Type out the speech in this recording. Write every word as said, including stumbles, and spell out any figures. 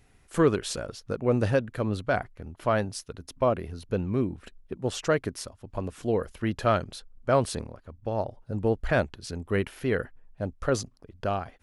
further says that when the head comes back and finds that its body has been moved, it will strike itself upon the floor three times, bouncing like a ball, and will pant as in great fear, and presently die.